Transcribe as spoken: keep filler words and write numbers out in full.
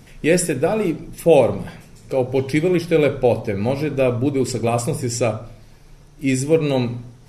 jeste da li forma kao počivalište lepote može da bude u saglasnosti sa izvornom